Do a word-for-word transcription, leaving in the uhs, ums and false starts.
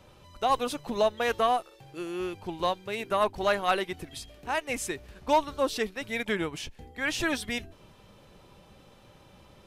Daha doğrusu kullanmaya daha ıı, kullanmayı daha kolay hale getirmiş. Her neyse, Golden Nose şehrine geri dönüyormuş. Görüşürüz Bill.